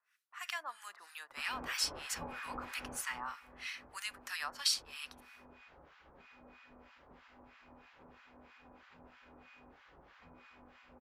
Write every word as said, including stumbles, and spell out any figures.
파견 업무 종료되어 다시 서울로 검색했어요. 오늘부터 여섯 시에